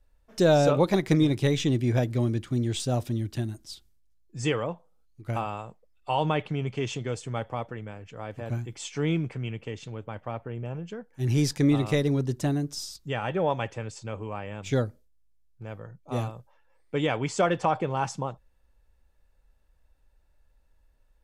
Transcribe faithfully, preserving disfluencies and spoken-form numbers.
Uh, so, what kind of communication have you had going between yourself and your tenants? Zero. Okay. Uh, all my communication goes through my property manager. I've had okay. extreme communication with my property manager. And he's communicating uh, with the tenants? Yeah, I don't want my tenants to know who I am. Sure. Never. Yeah. Uh, but yeah, we started talking last month.